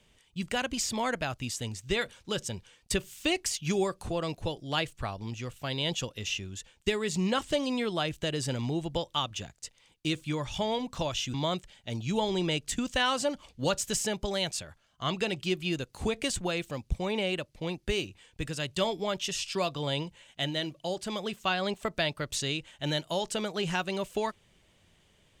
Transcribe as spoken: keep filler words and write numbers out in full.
You've got to be smart about these things. There, listen, to fix your quote-unquote life problems, your financial issues, there is nothing in your life that is an immovable object. If your home costs you a month and you only make two thousand dollars, what's the simple answer? I'm going to give you the quickest way from point A to point B because I don't want you struggling and then ultimately filing for bankruptcy and then ultimately having a fork.